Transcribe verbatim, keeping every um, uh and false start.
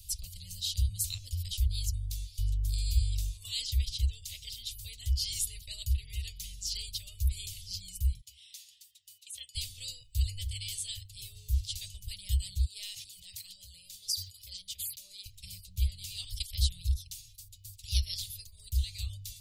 as com a Teresa Chama, sabe, do fashionismo. E o mais divertido é que a gente foi na Disney pela primeira vez. Gente, eu amei a Disney. Em setembro, além da Teresa, eu tive a companhia da Lia e da Carla Lemos, porque a gente foi é, cobrir a New York Fashion Week. E a viagem foi muito legal,